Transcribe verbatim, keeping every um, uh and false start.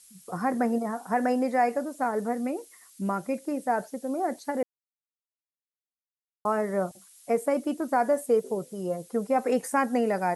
हर महीने ह हर महीने जाएगा तो साल भर में मार्केट के हिसाब से तुम्हें अच्छा रि और एसआईपी तो ज़्यादा सेफ होती है क्योंकि आप एक साथ नहीं लगा